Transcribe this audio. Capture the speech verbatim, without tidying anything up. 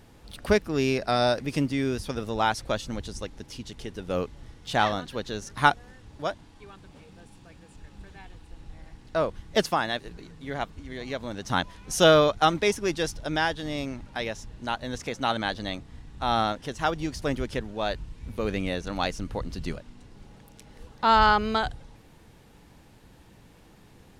quickly, uh, we can do sort of the last question, which is like the teach a kid to vote challenge, which is how, what? You want them to give us like the script for that? It's in there. Oh, it's fine. I, you have you have limited time. So um, basically just imagining, I guess, not in this case, not imagining, uh, kids, how would you explain to a kid what voting is and why it's important to do it? Um,